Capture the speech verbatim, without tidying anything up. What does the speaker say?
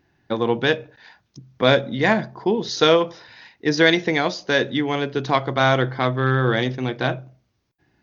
a little bit. But yeah, cool. So is there anything else that you wanted to talk about or cover or anything like that?